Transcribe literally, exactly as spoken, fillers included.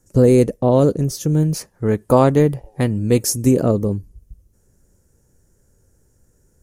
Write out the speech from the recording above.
played all instruments, recorded and mixed the album.